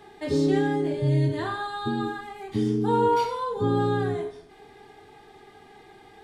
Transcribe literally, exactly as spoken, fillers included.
Shouldn't I? Oh, why?